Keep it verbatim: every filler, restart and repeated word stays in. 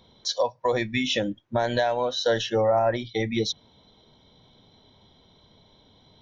Writ of prohibition, mandamus, certiorari, habeas.